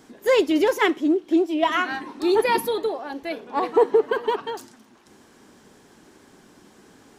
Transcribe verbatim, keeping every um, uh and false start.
这一局就算平平局啊，赢在速度，嗯，对。